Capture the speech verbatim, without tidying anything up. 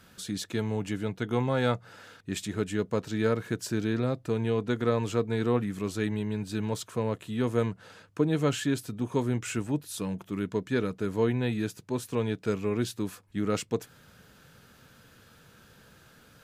rosyjskiemu dziewiątego maja. Jeśli chodzi o patriarchę Cyryla, to nie odegra on żadnej roli w rozejmie między Moskwą a Kijowem, ponieważ jest duchowym przywódcą, który popiera tę wojnę i jest po stronie terrorystów. Jurasz pod...